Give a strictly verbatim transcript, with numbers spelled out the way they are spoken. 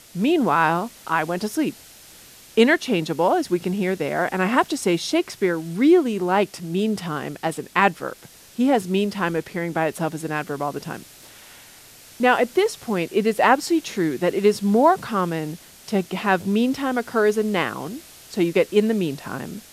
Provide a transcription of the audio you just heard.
Meanwhile, I went to sleep. Interchangeable, as we can hear there, and I have to say Shakespeare really liked meantime as an adverb. He has meantime appearing by itself as an adverb all the time. Now, at this point, it is absolutely true that it is more common to have meantime occur as a noun, so you get in the meantime,